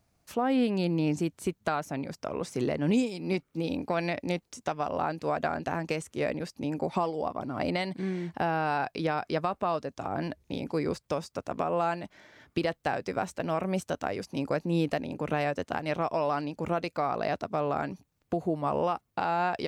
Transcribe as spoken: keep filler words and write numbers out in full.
flyingin, niin sitten sit taas on just ollut silleen, no niin, nyt, niin kun, nyt tavallaan tuodaan tähän keskiöön just niin kuin haluava nainen mm. ää, ja, ja vapautetaan niin kuin just tuosta tavallaan pidättäytyvästä normista tai just niin kuin, että niitä niin kuin räjäytetään ja ra- ollaan niin kuin radikaaleja tavallaan puhumalla ää,